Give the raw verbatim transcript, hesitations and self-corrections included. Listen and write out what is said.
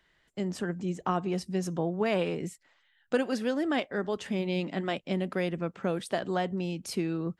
in sort of these obvious, visible ways. But it was really my herbal training and my integrative approach that led me to